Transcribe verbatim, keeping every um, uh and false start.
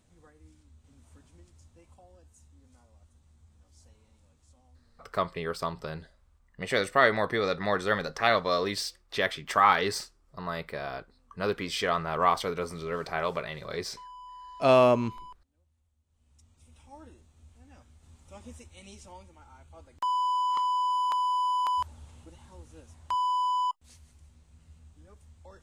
infringement, they call it. You're not allowed to, you know, say any like song. The company or something. I mean, sure, there's probably more people that are more deserving of the title, but at least she actually tries. Unlike uh, another piece of shit on that roster that doesn't deserve a title, but anyways. Um. It's retarded. I know. So I can't say any songs on my iPod. Like, what the hell is this? Nope. Or